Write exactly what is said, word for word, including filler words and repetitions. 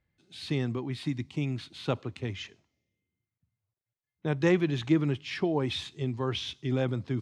sin, but we see the king's supplication. Now, David is given a choice in verse eleven through